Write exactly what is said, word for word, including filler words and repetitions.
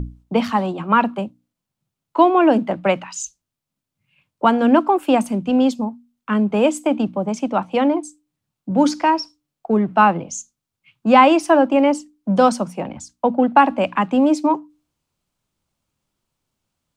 deja de llamarte, ¿cómo lo interpretas? Cuando no confías en ti mismo, ante este tipo de situaciones, buscas culpables. Y ahí solo tienes dos opciones, o culparte a ti mismo